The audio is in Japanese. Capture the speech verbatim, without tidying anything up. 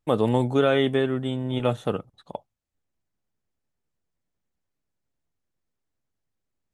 まあ、どのぐらいベルリンにいらっしゃるんですか？